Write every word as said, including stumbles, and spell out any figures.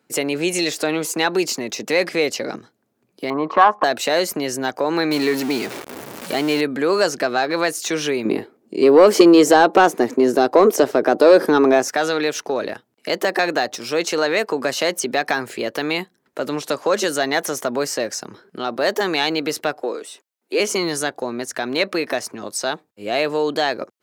Они видели что-нибудь необычное, четверг вечером. Я не часто общаюсь с незнакомыми людьми. Я не люблю разговаривать с чужими. И вовсе не из-за опасных незнакомцев, о которых нам рассказывали в школе. Это когда чужой человек угощает тебя конфетами, потому что хочет заняться с тобой сексом. Но об этом я не беспокоюсь. Если незнакомец ко мне прикоснется, я его ударю.